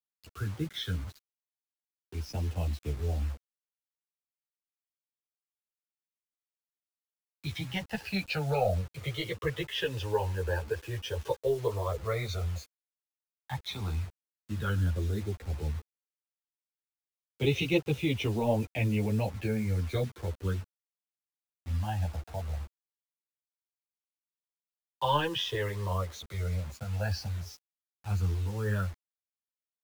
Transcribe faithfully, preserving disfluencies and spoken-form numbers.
predictions we sometimes get wrong. If you get the future wrong, if you get your predictions wrong about the future for all the right reasons, actually, you don't have a legal problem. But if you get the future wrong and you were not doing your job properly, you may have a problem. I'm sharing my experience and lessons as a lawyer